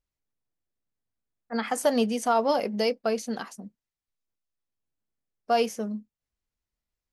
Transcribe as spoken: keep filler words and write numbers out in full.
انا حاسة ان دي صعبة، ابدأي بايثون احسن. بايثون.